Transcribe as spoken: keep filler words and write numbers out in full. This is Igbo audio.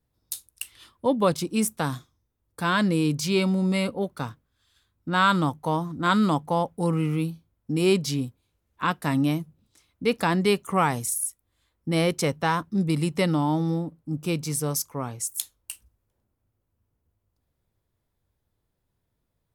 Ụbọchị Ista ka a na-eji emume ụka na nnọkọ na nnọkọ oriri na-eji akanye, dịka Ndị Kraịst na-echeta mbilite n'ọnwụ nke Jizọs Kraịst.